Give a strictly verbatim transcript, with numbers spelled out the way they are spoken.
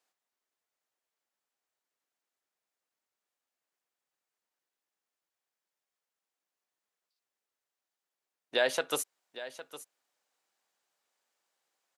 Ja, ich habe das ja, ich habe das